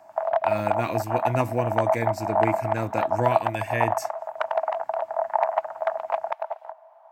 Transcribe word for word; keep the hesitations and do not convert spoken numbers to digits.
Uh, that was another one of our games of the week. I nailed that right on the head.